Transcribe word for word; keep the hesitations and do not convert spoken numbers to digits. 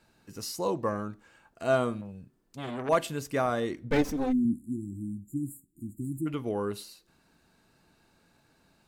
it's a slow burn. Um, you know, you're watching this guy basically, you know, he just, he's going through a divorce.